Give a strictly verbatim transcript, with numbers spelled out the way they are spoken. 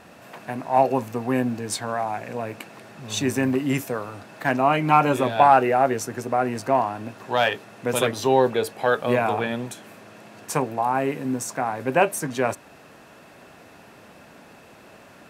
and all of the wind is her eye. Like, mm-hmm. she's in the ether, kind of like not as yeah. a body, obviously, because the body is gone. Right, but, but it's like, absorbed as part of yeah, the wind. To lie in the sky. But that suggests